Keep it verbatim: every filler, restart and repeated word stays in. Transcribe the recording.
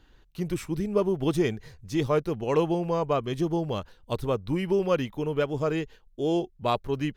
কিন্তু সুধীনবাবু বোঝেন যে হয়তো বড় বৌমা বা মেজ বৌমা অথবা দুই বৌমারই কোন ব্যবহারে ও বা প্রদীপ